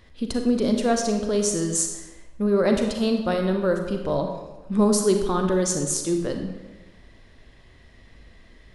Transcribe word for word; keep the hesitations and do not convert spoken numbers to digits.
He took me to interesting places, and we were entertained by a number of people, mostly ponderous and stupid.